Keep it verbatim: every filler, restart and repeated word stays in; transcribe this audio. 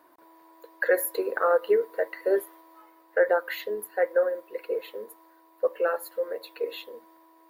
Christie argued that his reductions had no implications for classroom education.